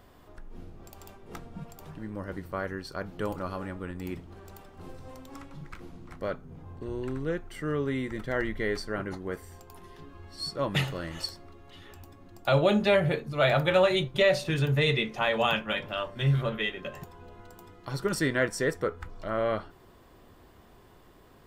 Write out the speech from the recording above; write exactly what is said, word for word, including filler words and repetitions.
Give me more heavy fighters. I don't know how many I'm going to need. But literally the entire U K is surrounded with so many planes. I wonder who... Right, I'm going to let you guess who's invaded Taiwan right now. Maybe who invaded it. I was going to say the United States, but... Uh,